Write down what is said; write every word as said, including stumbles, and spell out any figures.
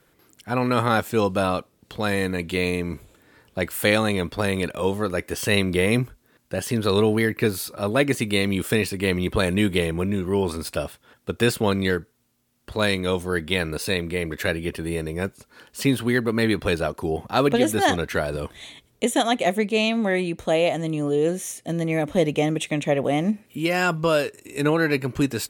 I don't know how I feel about playing a game, like failing and playing it over, like the same game. That seems a little weird because a legacy game, you finish the game and you play a new game with new rules and stuff. But this one, you're playing over again the same game to try to get to the ending. That seems weird, but maybe it plays out cool. I would but give this that, one a try, though. Isn't that like every game where you play it and then you lose, and then you're going to play it again, but you're going to try to win? Yeah, but in order to complete this